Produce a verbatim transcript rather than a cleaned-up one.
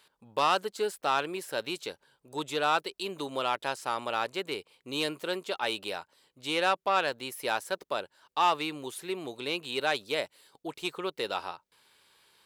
बाद इच सतारमीं सदी च गुजरात हिंदू मराठा सामराज्य दे नियंत्रण च आई गेआ, जेह्‌ड़ा भारत दी सियासत पर हावी मुस्लिम मुगलें गी र्हाइयै उट्ठी खड़ोते दा हा।